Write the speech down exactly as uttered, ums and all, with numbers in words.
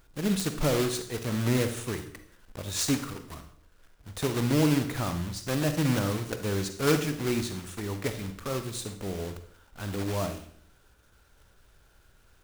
Let him suppose it a mere freak, but a secret one. Until the morning comes, then let him know that there is urgent reason for your getting Provis aboard and away.